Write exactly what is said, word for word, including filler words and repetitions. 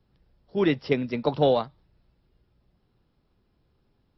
富丽清净国土啊！